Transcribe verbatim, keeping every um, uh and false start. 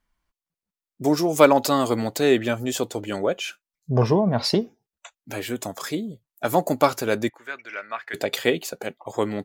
Bonjour Valentin Remontet et bienvenue sur Tourbillon Watch. Bonjour, merci. Bah, je t'en prie. Avant qu'on parte à la découverte de la marque que tu as créée, qui s'appelle Remontet,